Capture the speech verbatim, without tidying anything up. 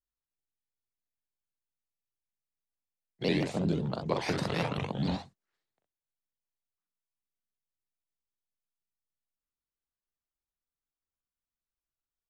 ايه يا فندم براحتك يعني والله.